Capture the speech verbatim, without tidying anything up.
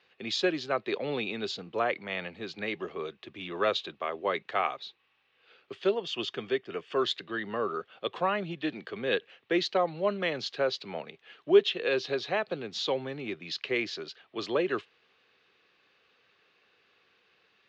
and he said he's not the only innocent black man in his neighborhood to be arrested by white cops. Phillips was convicted of first-degree murder, a crime he didn't commit, based on one man's testimony, which, as has happened in so many of these cases, was later